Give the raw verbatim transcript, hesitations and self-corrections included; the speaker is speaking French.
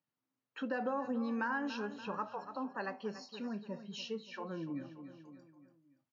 Tout d'abord, une image se rapportant à la question est affichée sur le mur.